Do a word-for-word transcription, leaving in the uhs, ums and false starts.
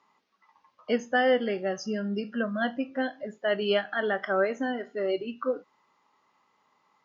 Esta delegación diplomática estaría a la cabeza de Federico